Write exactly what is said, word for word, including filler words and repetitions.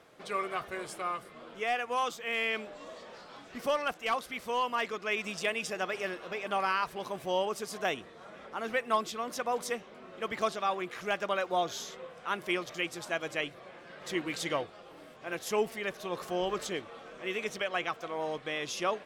During that first half? Yeah, it was. Um, before I left the house, before my good lady Jenny said, I bet, you're, I bet you're not half looking forward to today. And I was a bit nonchalant about it, you know, because of how incredible it was. Anfield's greatest ever day two weeks ago. And a trophy lift to look forward to. And you think it's a bit like after an Old Bears show.